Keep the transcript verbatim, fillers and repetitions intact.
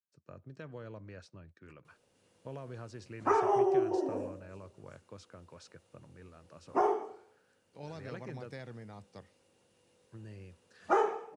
Tota, että miten voi olla mies noin kylmä? Olavihan siis linjassa, että mikään Stallone elokuva ei ole koskaan koskettanut millään tasolla. Olavi on varmaan Terminaattor. Niin.